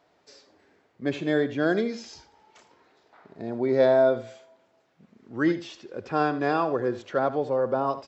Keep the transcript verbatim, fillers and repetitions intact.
Missionary journeys, and we have reached a time now where his travels are about